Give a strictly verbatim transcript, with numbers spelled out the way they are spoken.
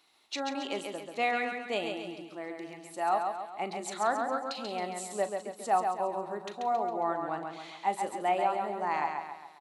Journey is the very thing, he declared to himself, and his hard-worked hand slipped itself over her toil-worn one as it lay on her lap.